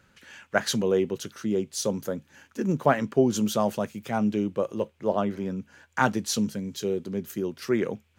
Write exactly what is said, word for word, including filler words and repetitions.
Wrexham were able to create something. Didn't quite impose himself like he can do, but looked lively and added something to the midfield trio.